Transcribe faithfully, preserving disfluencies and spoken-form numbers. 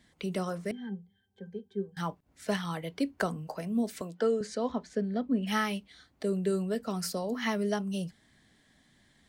đi đôi với hành trong các trường học, và họ đã tiếp cận khoảng một phần tư số học sinh lớp mười hai, tương đương với con số hai mươi lăm nghìn.